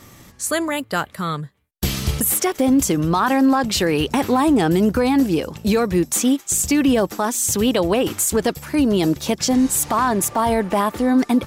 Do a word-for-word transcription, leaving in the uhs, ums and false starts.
slim rank dot com. Step into modern luxury at Langham in Grandview. Your boutique Studio Plus suite awaits with a premium kitchen, spa-inspired bathroom, and